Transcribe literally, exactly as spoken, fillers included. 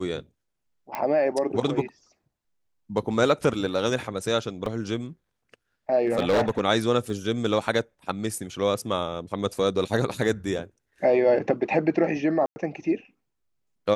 يعني. وحماقي برضو برضه بك... كويس. بكون مايل اكتر للاغاني الحماسيه عشان بروح الجيم. ايوه انا فاللي هو بكون فاهم. عايز وانا في الجيم اللي هو حاجه تحمسني، مش اللي هو اسمع محمد فؤاد ولا حاجه ولا الحاجات دي يعني. ايوه ايوه، طب بتحب تروح الجيم عامه كتير؟